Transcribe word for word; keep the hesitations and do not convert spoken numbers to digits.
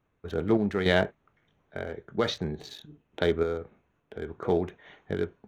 was a laundry at uh, Weston's, they were they were called. They had a